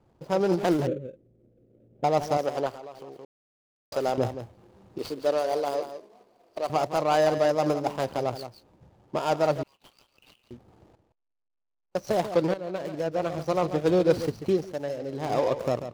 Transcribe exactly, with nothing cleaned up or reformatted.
فمن محلها خلاص صابحنا خلاص سلامه يسد الله رفعت الراية البيضاء من ضحى خلاص ما أدرك سيحكم هنا أنا إذا أنا حصلت في حدود الستين سنة يعني لها أو أكثر